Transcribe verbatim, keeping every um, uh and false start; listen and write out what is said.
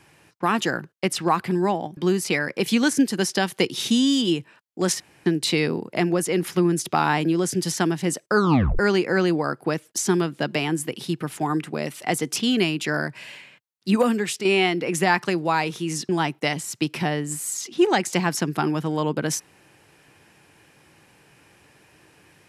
Roger, it's rock and roll blues here. If you listen to the stuff that he listened to and was influenced by, and you listen to some of his early, early, early work with some of the bands that he performed with as a teenager, you understand exactly why he's like this, because he likes to have some fun with a little bit of